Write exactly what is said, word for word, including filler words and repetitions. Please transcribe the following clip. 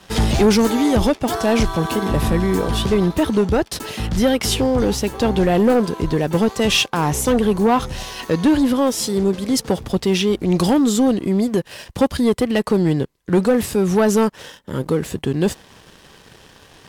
Et aujourd'hui, reportage pour lequel il a fallu enfiler une paire de bottes. Direction le secteur de la Lande et de la Bretèche à Saint-Grégoire. Deux riverains s'y immobilisent pour protéger une grande zone humide, propriété de la commune. Le golfe voisin, un golfe de neuf